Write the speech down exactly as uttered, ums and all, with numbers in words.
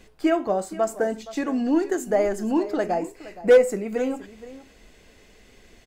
que eu gosto bastante, tiro muitas ideias muito legais desse livrinho.